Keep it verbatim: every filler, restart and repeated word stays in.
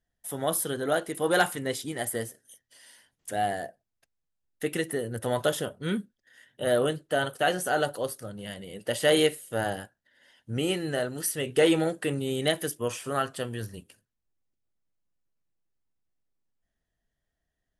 في مصر دلوقتي، فهو بيلعب في الناشئين اساسا. ففكره ان تمنتاشر امم آه، وانت انا كنت عايز اسالك اصلا، يعني انت شايف آه، مين الموسم الجاي ممكن ينافس برشلونه على الشامبيونز ليج؟